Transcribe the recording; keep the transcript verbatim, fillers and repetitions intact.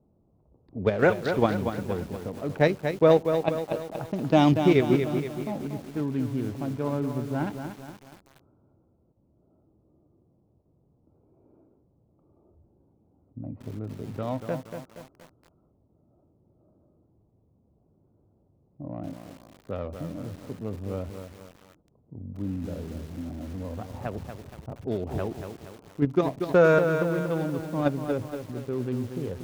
Where else do I need to build this up? Okay, well, well I, I, I think down here, we start with this building here. If I go over that, makes it a little bit darker. All right, so I think there's a couple of uh, windows now as well. That helps. That all helps. We've got uh, the window on the side of the, the building here.